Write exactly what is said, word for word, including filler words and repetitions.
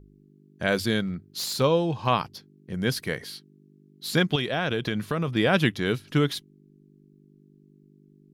as in so hot in this case. Simply add it in front of the adjective to express